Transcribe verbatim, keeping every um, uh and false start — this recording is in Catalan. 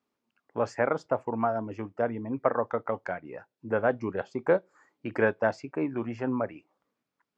La serra està formada majoritàriament per roca calcària, d'edat juràssica i cretàcica i d'origen marí.